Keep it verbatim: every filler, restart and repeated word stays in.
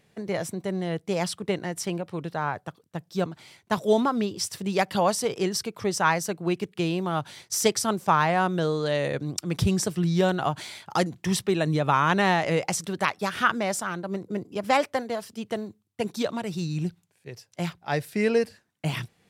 Den der, sådan, den, det er sgu den, når jeg tænker på det, der, der, der, giver mig, der rummer mest. Fordi jeg kan også elske Chris Isaak, Wicked Game og Sex on Fire med, øh, med Kings of Leon, og, og du spiller Nirvana. Øh, altså, du, der, jeg har masser af andre, men, men jeg valgte den der, fordi den, den giver mig det hele. Fedt. Ja. I Feel It. Ja.